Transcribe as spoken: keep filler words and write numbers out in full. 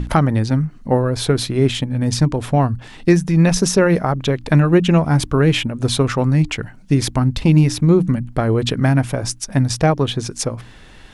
Communism, or association in a simple form, is the necessary object and original aspiration of the social nature, the spontaneous movement by which it manifests and establishes itself.